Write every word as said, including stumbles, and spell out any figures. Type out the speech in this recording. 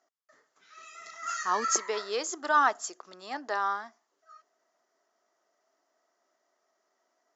А у тебя есть братик? Мне да.